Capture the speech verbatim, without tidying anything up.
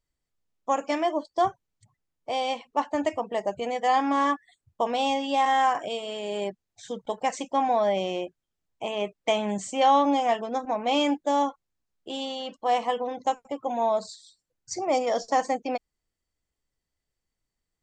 ¿Por qué me gustó? Es bastante completa. Tiene drama, comedia, eh, su toque así como de eh, tensión en algunos momentos y pues algún toque como, s- sí, medio, o sea, sentimental.